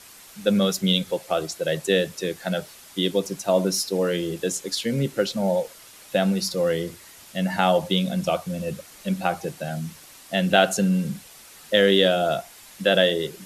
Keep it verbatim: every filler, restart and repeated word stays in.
the most meaningful projects that I did, to kind of be able to tell this story, this extremely personal family story, and how being undocumented impacted them. And that's an area that I